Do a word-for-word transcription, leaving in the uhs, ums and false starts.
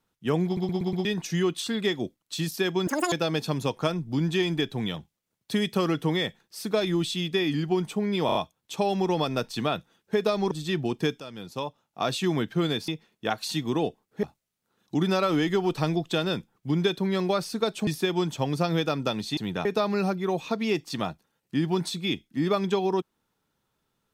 영국인 주요 칠 개국 지 세븐 정상회담에 참석한 문재인 대통령. 트위터를 통해 스가 요시히데 일본 총리와 처음으로 만났지만 회담으로 지지 못했다면서 아쉬움을 표현했으니 약식으로 회담. 우리나라 외교부 당국자는 문 대통령과 스가 총 지 세븐 정상회담 당시 회담을 하기로 합의했지만 일본 측이 일방적으로